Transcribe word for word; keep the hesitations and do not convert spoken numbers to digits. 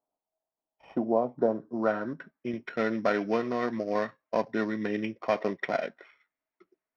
She was then rammed in turn by one or more of the remaining cotton-clads.